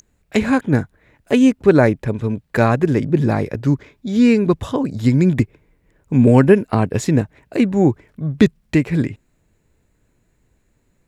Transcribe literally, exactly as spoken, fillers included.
ꯑꯩꯍꯥꯛꯅ ꯑꯌꯦꯛꯄ ꯂꯥꯏ ꯊꯝꯐꯝ ꯀꯥꯗ ꯂꯩꯕ ꯂꯥꯏ ꯑꯗꯨ ꯌꯦꯡꯕ ꯐꯥꯎ ꯌꯦꯡꯅꯤꯡꯗꯦ; ꯃꯣꯗꯔꯟ ꯑꯥꯔꯠ ꯑꯁꯤꯅ ꯑꯩꯕꯨ ꯕꯤꯠ ꯇꯦꯛꯍꯜꯂꯤ ꯫